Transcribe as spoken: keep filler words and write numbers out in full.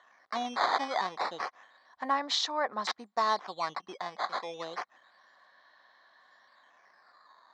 I am so anxious, and I am sure it must be bad for one to be anxious always.